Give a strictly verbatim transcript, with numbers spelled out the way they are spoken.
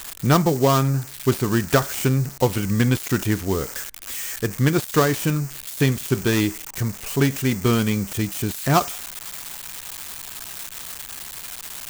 Number one was the reduction of administrative work. Administration seems to be completely burning teachers out.